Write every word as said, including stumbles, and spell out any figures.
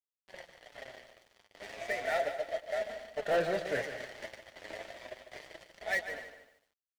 Sem nada pra tocar. Atrás dos três.